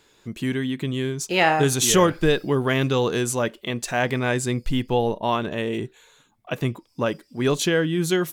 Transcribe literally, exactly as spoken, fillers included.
computer you can use. Yeah. There's a yeah. short bit where Randall is like antagonizing people on a, I think like wheelchair user